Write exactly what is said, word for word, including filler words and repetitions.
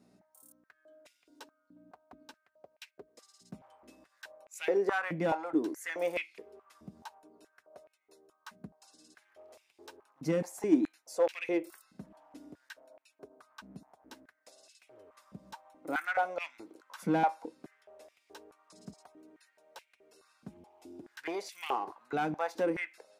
Sailaja Reddy Alludu semi hit. Jersey super hit. Ranarangam flop. Bhishma block buster hit.